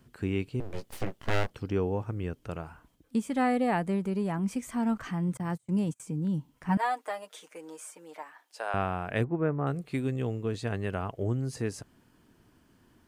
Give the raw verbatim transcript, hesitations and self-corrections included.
그에게 미칠까 두려워함이었더라. 이스라엘의 아들들이 양식 사러 간 자 중에 있으니 가나안 땅에 기근이 있음이라. 자, 애굽에만 기근이 온 것이 아니라 온 세상